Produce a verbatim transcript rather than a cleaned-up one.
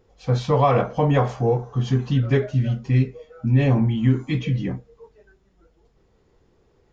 Ce sera la première fois que ce type d'activité naît en milieu étudiant.